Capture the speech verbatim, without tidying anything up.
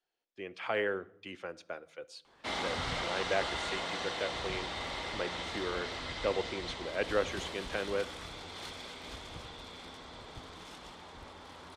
the entire defense benefits. The linebacker safeties are kept clean. Might be fewer double teams for the edge rushers to contend with.